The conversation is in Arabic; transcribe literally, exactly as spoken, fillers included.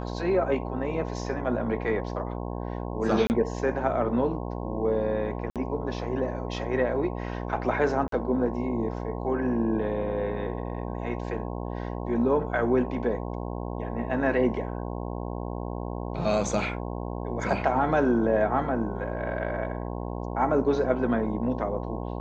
شخصية أيقونية في السينما الأمريكية بصراحة، واللي صح جسدها أرنولد. وكان ليه جملة شهيرة شهيرة قوي، هتلاحظها أنت الجملة دي في كل آه، نهاية فيلم، بيقول لهم I will be back، يعني أنا راجع. اه صح وحتى صح عمل عمل آه، عمل جزء قبل ما يموت على طول.